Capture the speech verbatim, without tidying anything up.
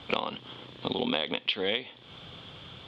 on a little magnet tray.